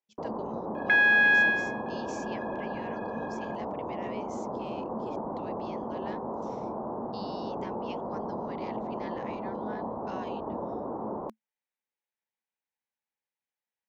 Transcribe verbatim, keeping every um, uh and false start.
visto como cuatro veces y siempre lloro como si es la primera vez que, que estoy viéndola. Y también cuando muere al final Iron Man, ay no.